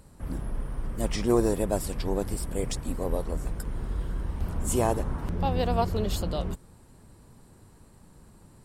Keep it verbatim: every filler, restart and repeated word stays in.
Znači, ljude treba sačuvati i sprečiti njihov odlazak. Zijada? Pa vjerovatno ništa dobro.